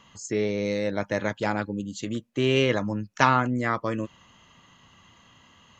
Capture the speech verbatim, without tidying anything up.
fosse la terra piana come dicevi te, la montagna, poi non